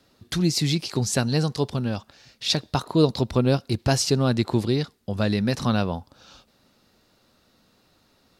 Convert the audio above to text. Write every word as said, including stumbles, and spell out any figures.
tous les sujets qui concernent les entrepreneurs. Chaque parcours d'entrepreneur est passionnant à découvrir, on va les mettre en avant.